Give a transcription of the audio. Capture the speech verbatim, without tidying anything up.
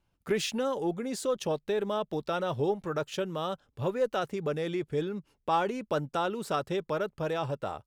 કૃષ્ણ ઓગણીસસો છોત્તેરમાં પોતાના હોમ પ્રોડક્શનમાં ભવ્યતાથી બનેલી ફિલ્મ 'પાડી પન્તાલુ' સાથે પરત ફર્યા હતા.